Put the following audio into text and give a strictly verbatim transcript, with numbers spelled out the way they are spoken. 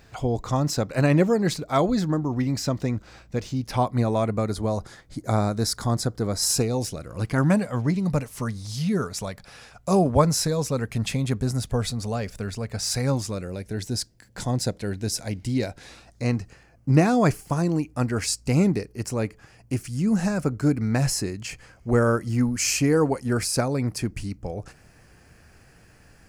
whole concept. And I never understood. I always remember reading something that he taught me a lot about as well. He, uh, this concept of a sales letter. Like I remember reading about it for years. Like, oh, one sales letter can change a business person's life. There's like a sales letter. Like there's this concept or this idea. And now I finally understand it. It's like, if you have a good message where you share what you're selling to people,